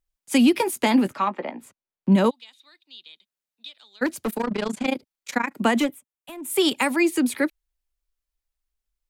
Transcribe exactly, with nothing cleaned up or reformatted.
so you can spend with confidence. No guesswork needed. Get alerts before bills hit, track budgets, and see every subscription